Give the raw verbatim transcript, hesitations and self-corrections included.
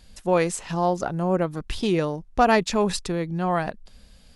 His voice held a note of appeal, but I chose to ignore it.